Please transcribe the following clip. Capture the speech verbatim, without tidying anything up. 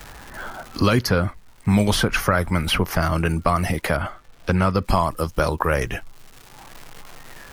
Later, more such fragments were found in Banjica, another part of Belgrade.